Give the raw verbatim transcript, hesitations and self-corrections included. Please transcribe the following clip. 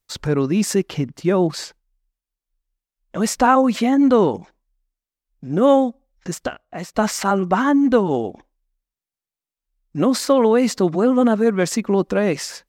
pero dice que Dios no está oyendo, no está, está salvando. No solo esto, vuelvan a ver versículo tres.